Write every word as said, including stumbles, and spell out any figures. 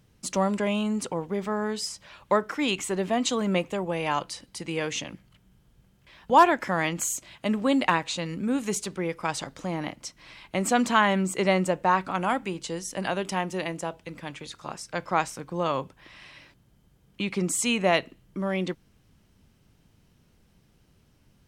storm drains or rivers or creeks that eventually make their way out to the ocean. Water currents and wind action move this debris across our planet, and sometimes it ends up back on our beaches, and other times it ends up in countries across, across the globe. You can see that marine debris